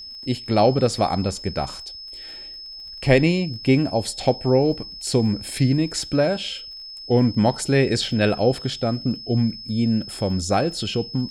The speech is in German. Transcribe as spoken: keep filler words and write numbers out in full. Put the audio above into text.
Ich glaube, das war anders gedacht. Kenny ging aufs Top Rope zum Phoenix Splash und Moxley ist schnell aufgestanden, um ihn vom Seil zu schubsen,